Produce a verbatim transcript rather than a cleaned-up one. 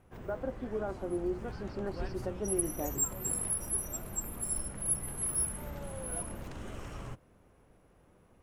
Va prefigurar el feminisme sense necessitat de militar-hi.